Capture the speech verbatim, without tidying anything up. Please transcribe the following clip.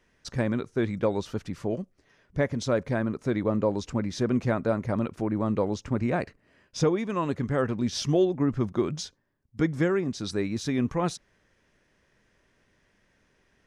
came in at thirty dollars fifty-four. Pack and Save came in at thirty-one dollars twenty-seven. Countdown came in at forty-one dollars twenty-eight. So even on a comparatively small group of goods, big variances there you see in price.